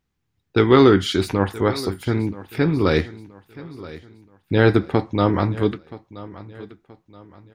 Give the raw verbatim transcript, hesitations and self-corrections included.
The village is northwest of fin Finlay, near the Putnam and Wood.